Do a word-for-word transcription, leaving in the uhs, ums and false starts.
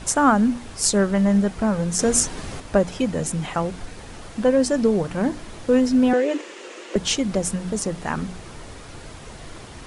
son serving in the provinces, but he doesn't help. There is a daughter who is married, but she doesn't visit them.